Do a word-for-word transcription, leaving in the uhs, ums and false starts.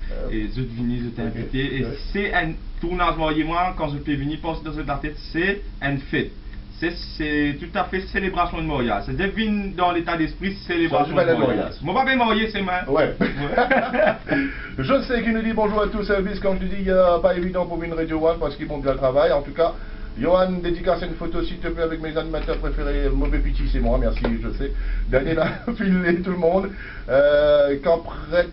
et je venir, je t'ai invité. Et c'est un tournage, moi, quand je peux venir passer dans cette tête, c'est un fait. C'est tout à fait célébration de mariage. C'est devine dans l'état d'esprit, célébration de mariage. Mon papa est marié, c'est moi. Ouais. Je sais qu'il nous dit bonjour à tous services. Comme je dis, il n'est pas évident pour une Radio One parce qu'ils font bien le travail. En tout cas, Johan, dédicace une photo s'il te plaît avec mes animateurs préférés. Mauvais petit, c'est moi, merci, je sais. Daniela, filez tout le monde. Euh, quand prête.